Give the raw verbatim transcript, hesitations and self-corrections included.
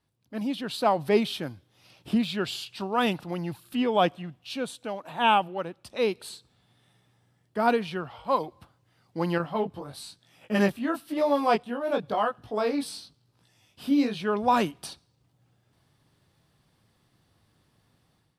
And He's your salvation. He's your strength when you feel like you just don't have what it takes. God is your hope when you're hopeless. And if you're feeling like you're in a dark place, He is your light.